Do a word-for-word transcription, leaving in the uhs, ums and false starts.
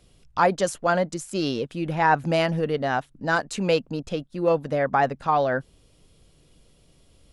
I just wanted to see if you'd have manhood enough not to make me take you over there by the collar.